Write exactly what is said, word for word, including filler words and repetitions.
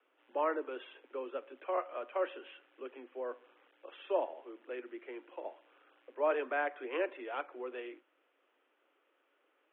Barnabas goes up to Tar- uh, Tarsus looking for uh, Saul, who later became Paul. I brought him back to Antioch, where they